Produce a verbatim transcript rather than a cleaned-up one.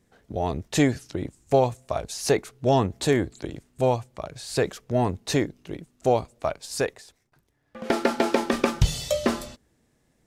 One, two, three, four, five, six. One, two, three, four, five, six. One, two, three, four, five, six.